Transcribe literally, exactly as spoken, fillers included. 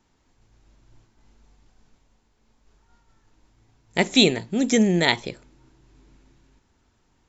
афина ну тебя нафиг